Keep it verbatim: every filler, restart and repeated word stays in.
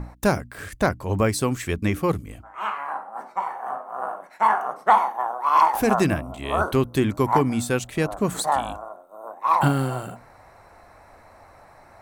Tak, tak, obaj są w świetnej formie. Ferdynandzie, to tylko komisarz Kwiatkowski. A...